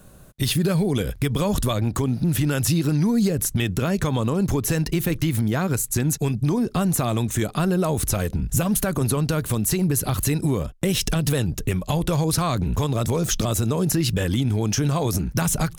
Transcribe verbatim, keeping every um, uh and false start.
Ich wiederhole, Gebrauchtwagenkunden finanzieren nur jetzt mit drei Komma neun Prozent effektivem Jahreszins und null Anzahlung für alle Laufzeiten. Samstag und Sonntag von zehn bis achtzehn Uhr. Echt Advent im Autohaus Hagen, Konrad-Wolf-Straße neunzig, Berlin-Hohenschönhausen. Das Aktion